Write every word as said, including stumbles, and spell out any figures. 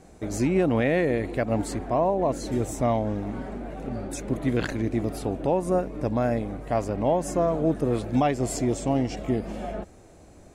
Não é? Quer na Municipal, a Associação Desportiva e Recreativa de Soutosa, também Casa Nossa, outras demais associações que